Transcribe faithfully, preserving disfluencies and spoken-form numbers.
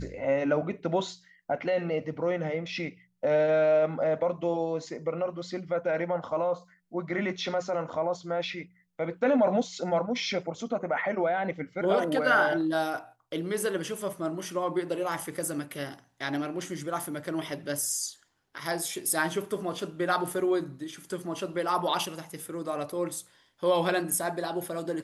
آه، لو جيت تبص هتلاقي ان دي بروين هيمشي. آم، آه، برضو س- برناردو سيلفا تقريبا خلاص، وجريليتش مثلا خلاص ماشي. فبالتالي مرموش مرموش فرصته هتبقى حلوه يعني في الفرقه وغير و... كده ال- الميزه اللي بشوفها في مرموش ان هو بيقدر يلعب في كذا مكان، يعني مرموش مش بيلعب في مكان واحد بس. حاسس يعني شفته في ماتشات بيلعبوا فيرود، شفته في ماتشات بيلعبوا عشرة تحت الفيرود على طول. هو وهالاند ساعات بيلعبوا فراوده